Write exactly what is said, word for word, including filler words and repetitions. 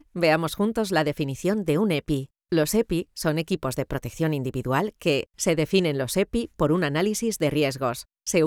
Veamos juntos la definición de un E P I. Los E P I son equipos de protección individual que se definen los E P I por un análisis de riesgos. Se